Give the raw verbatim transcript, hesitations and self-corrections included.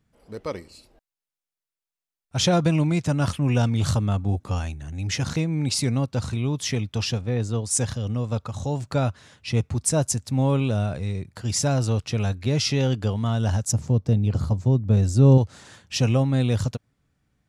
בפריז. השעה הבינלאומית, אנחנו למלחמה באוקראינה. נמשכים ניסיונות החילוץ של תושבי אזור סכר נובה קחובקה, שפוצץ אתמול. הקריסה הזאת של הגשר גרמה להצפות נרחבות באזור. שלום לך.